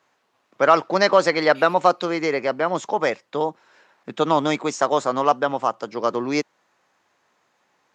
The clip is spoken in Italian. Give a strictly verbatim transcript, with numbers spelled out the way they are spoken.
Però alcune cose che gli abbiamo fatto vedere, che abbiamo scoperto, ho detto no, noi questa cosa non l'abbiamo fatta, ha giocato lui.